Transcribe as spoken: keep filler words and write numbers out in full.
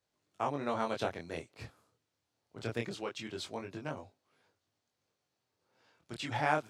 I want to know how much I can make, which I think is what Judas wanted to know. But you have